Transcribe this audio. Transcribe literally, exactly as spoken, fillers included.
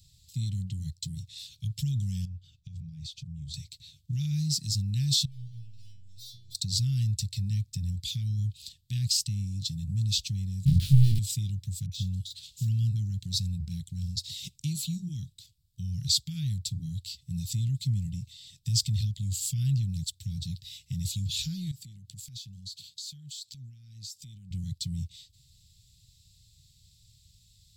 Theater Directory, a program of Maestro Music. RISE is a national designed to connect and empower backstage and administrative and creative theater professionals from underrepresented backgrounds. If you work or aspire to work in the theater community, this can help you find your next project. And if you hire theater professionals, search the RISE Theater Directory.